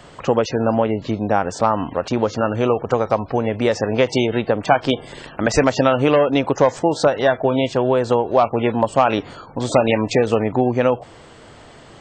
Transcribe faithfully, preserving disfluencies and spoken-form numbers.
Oktoba ishirini na moja jijini Dar es Salaam. Mratibu wa shindano hilo kutoka kampuni ya Bia Serengeti, Rita Mchaki, amesema shindano hilo ni kutoa fursa ya kuonyesha uwezo wa kujibu maswali hususan ya mchezo wa miguu